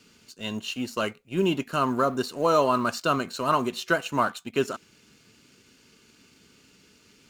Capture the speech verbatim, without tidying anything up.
and she's like, you need to come rub this oil on my stomach so I don't get stretch marks because